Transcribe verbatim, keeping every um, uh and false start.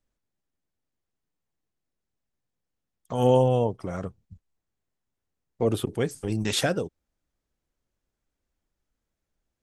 Oh, claro, por supuesto. In the Shadow.